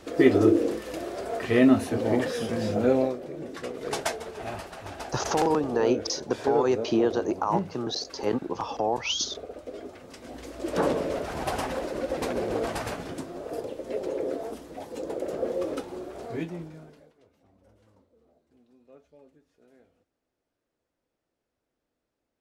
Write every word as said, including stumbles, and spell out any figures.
The following night, the boy appeared at the alchemist's tent with a horse.